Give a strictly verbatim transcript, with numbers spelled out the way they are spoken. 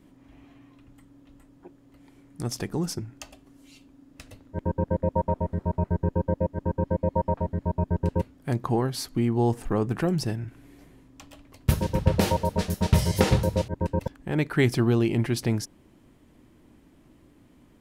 Let's take a listen. And of course, we will throw the drums in. And it creates a really interesting